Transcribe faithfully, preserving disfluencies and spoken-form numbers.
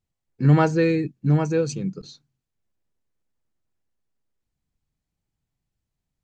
No más de, no más de doscientos.